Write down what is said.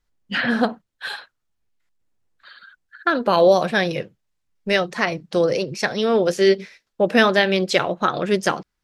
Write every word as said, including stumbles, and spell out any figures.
汉堡我好像也没有太多的印象，因为我是我朋友在那边交换，我去找